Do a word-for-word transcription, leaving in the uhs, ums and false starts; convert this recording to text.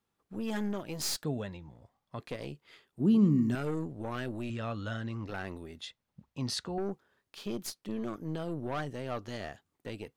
We are not in school anymore, okay? We know why we are learning language. In school, kids do not know why they are there. They get